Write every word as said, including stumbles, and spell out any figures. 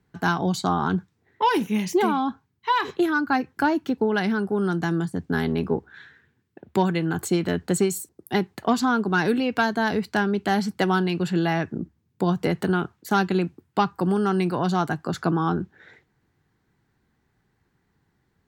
tää osaan. Oikeesti? Joo. Häh? Ihan ka- kaikki kuulee ihan kunnon tämmöiset näin niinku pohdinnat siitä, että siis, että osaanko mä ylipäätään yhtään mitään ja sitten vaan niinku silleen pohti, että no saakeli pakko mun on niinku osata, koska mä oon